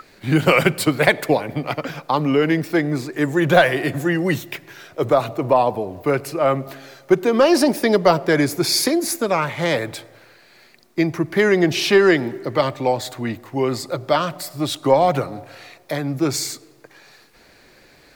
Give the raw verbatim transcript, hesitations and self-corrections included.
You know, to that one, I'm learning things every day, every week about the Bible. But um, but the amazing thing about that is the sense that I had in preparing and sharing about last week was about this garden and this